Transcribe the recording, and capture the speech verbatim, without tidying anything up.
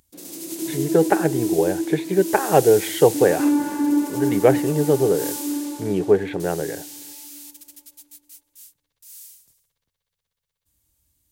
是一个大帝国呀，这是一个大的社会啊，这里边形形色色的人，你会是什么样的人？